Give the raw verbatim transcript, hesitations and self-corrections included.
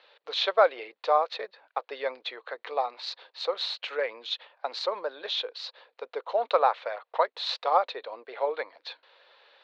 The Chevalier darted at the young Duke a glance so strange and so malicious that the Comte de la Fère quite started on beholding it.